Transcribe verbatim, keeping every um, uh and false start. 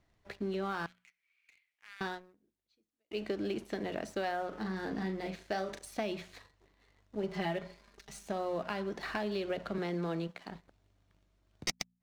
helping you out. Um, she's a very good listener as well, and, and I felt safe with her. So I would highly recommend Monica.